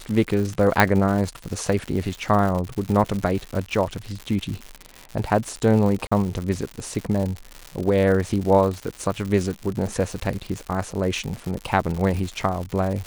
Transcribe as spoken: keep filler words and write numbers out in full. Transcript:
Vickers, though agonised for the safety of his child, would not abate a jot of his duty, and had sternly come to visit the sick men, aware as he was that such a visit would necessitate his isolation from the cabin where his child lay.